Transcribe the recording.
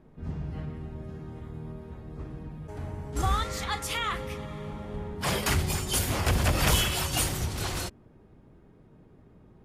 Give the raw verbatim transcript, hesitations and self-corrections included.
Launch attack!